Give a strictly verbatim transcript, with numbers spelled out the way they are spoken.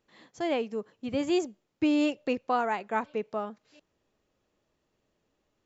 so that you do there's this big paper right graph paper